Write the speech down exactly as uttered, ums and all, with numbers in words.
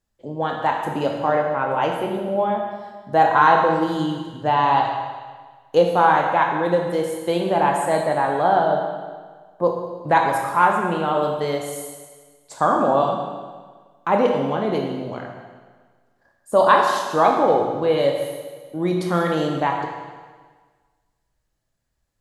want that to be a part of my life anymore. That I believe that if I got rid of this thing that I said that I love, but that was causing me all of this turmoil, I didn't want it anymore. So I struggled with returning back to